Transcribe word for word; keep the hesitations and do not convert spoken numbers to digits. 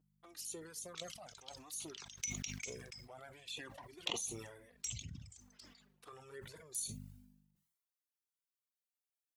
Hangisi seviyesinden ne farkı var? Nasıl? Ee, bana bir şey yapabilir misin yani? Tanımlayabilir misin?